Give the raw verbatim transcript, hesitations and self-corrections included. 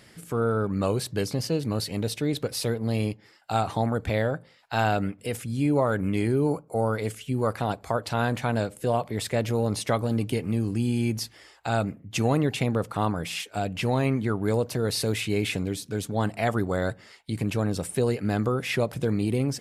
For most businesses, most industries, but certainly uh, home repair. Um, if you are new or if you are kind of like part-time trying to fill out your schedule and struggling to get new leads, um, join your Chamber of Commerce, uh, join your Realtor Association. There's there's one everywhere. You can join as an affiliate member, show up to their meetings,